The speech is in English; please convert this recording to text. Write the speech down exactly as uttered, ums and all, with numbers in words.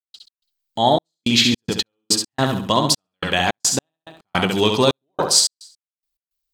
All species of toads have bumps on their backs that kind of look like warts.